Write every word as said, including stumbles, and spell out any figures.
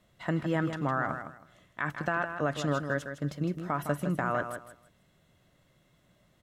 ten p.m. tomorrow. After that, election workers will continue processing ballots